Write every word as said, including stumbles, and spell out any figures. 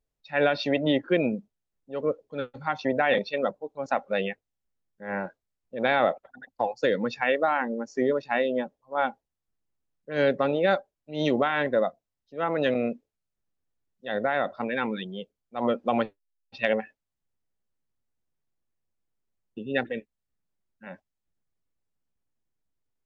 ใช้แล้วชีวิตดีขึ้นยกคุณภาพชีวิตได้อย่างเช่นแบบพวกโทรศัพท์อะไรเงี้ยอ่าอยากได้แบบของเสริมมาใช้บ้างมาซื้อมาใช้อย่างเงี้ยเพราะว่าเออตอนนี้ก็มีอยู่บ้างแต่แบบคิดว่ามันยังอยากได้แบบคำแนะนำอะไรอย่างงี้เรามาเรามาแชร์กันไหมสิ่งที่จำเป็นอ่า